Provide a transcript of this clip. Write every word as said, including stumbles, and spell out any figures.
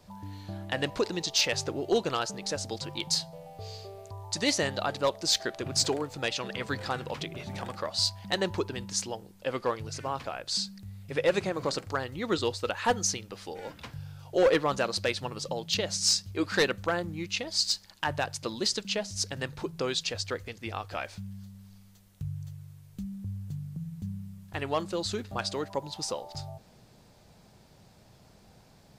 and then put them into chests that were organised and accessible to it. To this end, I developed the script that would store information on every kind of object it had come across, and then put them in this long, ever-growing list of archives. If it ever came across a brand new resource that I hadn't seen before, or it runs out of space in one of its old chests, it would create a brand new chest, add that to the list of chests, and then put those chests directly into the archive. And in one fell swoop, my storage problems were solved.